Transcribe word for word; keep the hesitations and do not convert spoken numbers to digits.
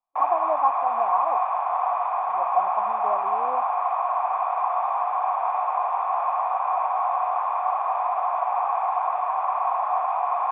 Só pra me levar cem reais? Dava pra render ali.